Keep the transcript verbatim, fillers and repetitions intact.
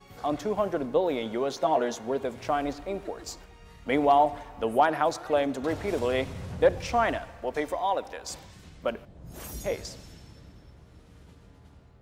on two hundred billion U S dollars worth of Chinese imports. Meanwhile, the White House claimed repeatedly that China will pay for all of this. But case.